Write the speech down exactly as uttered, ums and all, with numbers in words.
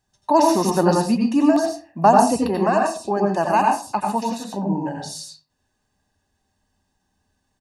Cossos de les víctimes van ser cremats o enterrats a fosses comunes.